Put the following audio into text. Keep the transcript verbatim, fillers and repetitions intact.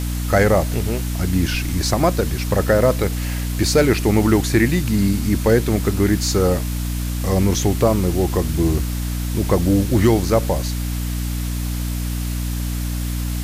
Кайрат угу. Абиш и Самат Абиш про Кайрата писали, что он увлекся религией, и поэтому, как говорится, Нурсултан его как бы, ну, как бы увел в запас.